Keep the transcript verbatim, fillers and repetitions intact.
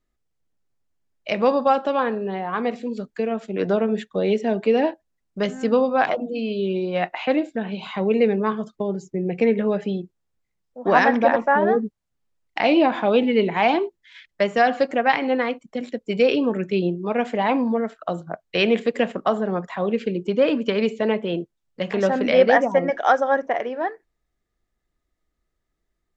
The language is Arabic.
بابا بقى طبعا عمل فيه مذكرة في الإدارة مش كويسة وكده. بس مم. بابا بقى قال لي حلف راح يحول لي من المعهد خالص من المكان اللي هو فيه. وعمل وقام كده بقى فعلا. محول. ايوه حول لي للعام. بس هو الفكرة بقى ان انا عدت تالتة ابتدائي مرتين، مرة في العام ومرة في الازهر، لان الفكرة في الازهر لما بتحولي في الابتدائي بتعيدي السنة تاني، لكن لو في عشان بيبقى الاعدادي عادي. سنك اصغر تقريبا.